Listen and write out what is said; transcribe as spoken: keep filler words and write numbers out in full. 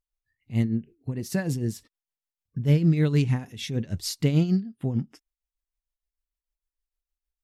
And what it says is they merely ha- should abstain from